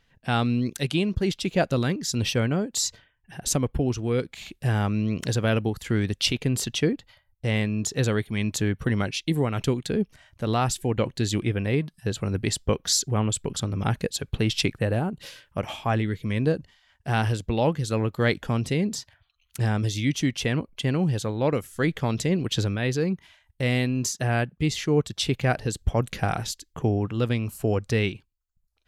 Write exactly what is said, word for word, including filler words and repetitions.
Um, again, please check out the links in the show notes. Uh, some of Paul's work um, is available through the CHEK Institute, and as I recommend to pretty much everyone I talk to, The Last Four Doctors You'll Ever Need is one of the best books, wellness books on the market, so please check that out. I'd highly recommend it. Uh, his blog has a lot of great content. Um, his YouTube channel, channel has a lot of free content, which is amazing. And uh, be sure to check out his podcast called Living four D.